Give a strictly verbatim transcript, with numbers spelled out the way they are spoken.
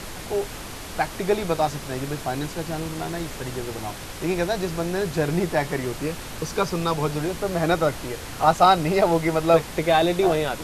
को प्रैक्टिकली बता सकते हैं कि भाई फाइनेंस का चैनल बनाना है, इस तरीके से बनाओ। लेकिन कहता है जिस बंदे ने जर्नी तय करी होती है उसका सुनना बहुत जरूरी है, तो मेहनत रखती है, आसान नहीं है वो कि मतलब प्रैक्टिकलिटी वहीं आती है।